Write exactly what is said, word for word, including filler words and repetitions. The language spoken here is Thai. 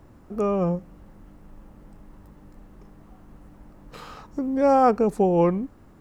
ก็มันยากอะฝน